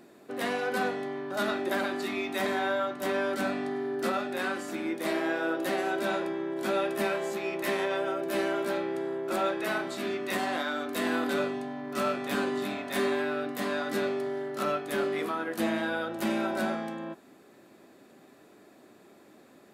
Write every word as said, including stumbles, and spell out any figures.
Down, up, up, down, G, down, down, up, up, down, C, down, down, up, up, down, C, down, down, up, up, down, G, down, down, up, up, down, G, down, down, up, up, down, A minor, down, down, up.